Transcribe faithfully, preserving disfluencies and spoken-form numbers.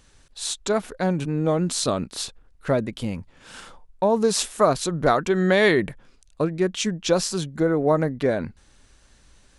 "Stuff and nonsense," cried the king. "All this fuss about a maid! I'll get you just as good a one again."